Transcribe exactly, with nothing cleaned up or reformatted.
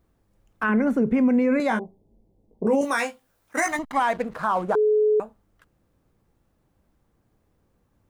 อ่านหนังสือพิมพ์วันนี้หรือยังรู้ไหมเรื่องนั้นกลายเป็นข่าวใหญ่แล้ว